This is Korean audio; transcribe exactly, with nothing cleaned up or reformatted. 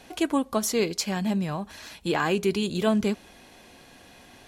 생각해 볼 것을 제안하며 이 아이들이 이런 데